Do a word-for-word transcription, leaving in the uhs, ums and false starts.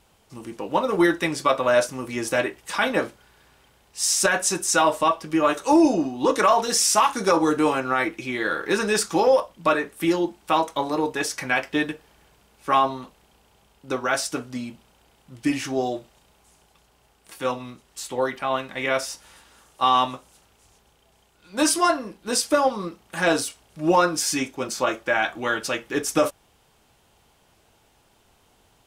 movie. But one of the weird things about the last movie is that it kind of sets itself up to be like, ooh, look at all this Sakuga we're doing right here. Isn't this cool? But it feel, felt a little disconnected from the rest of the visual film storytelling, I guess. Um, this one, this film has one sequence like that where it's like, it's the